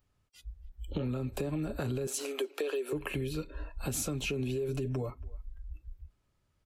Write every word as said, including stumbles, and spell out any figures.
On l'interne à l'asile de Père et Vaucluse à Sainte-Geneviève-des-Bois.